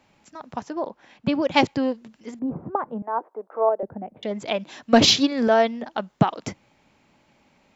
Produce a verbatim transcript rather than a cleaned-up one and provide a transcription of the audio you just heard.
It's not possible. They would have to be smart enough to draw the connections and machine learn about